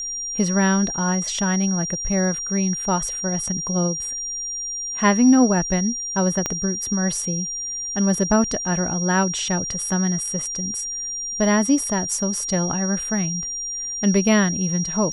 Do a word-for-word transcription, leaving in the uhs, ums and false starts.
his round eyes shining like a pair of green phosphorescent globes. Having no weapon, I was at the brute's mercy, and was about to utter a loud shout to summon assistance, but as he sat so still I refrained, and began even to hope